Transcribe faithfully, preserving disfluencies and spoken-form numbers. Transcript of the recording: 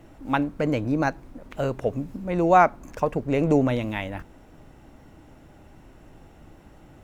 มันเป็นอย่างนี้มาเออผมไม่รู้ว่าเขาถูกเลี้ยงดูมายังไงนะ